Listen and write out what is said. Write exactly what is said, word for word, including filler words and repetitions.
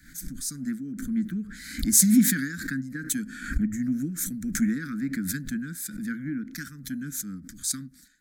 quinze pour cent des voix au premier tour, et Sylvie Ferrer, candidate du nouveau Front Populaire, avec vingt-neuf virgule quarante-neuf pour cent